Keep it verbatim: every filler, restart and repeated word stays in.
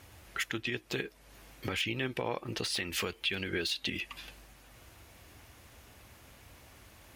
studierte Maschinenbau an der Stanford University.